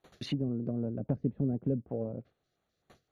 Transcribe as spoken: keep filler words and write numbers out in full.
aussi dans, dans la perception d'un club pour,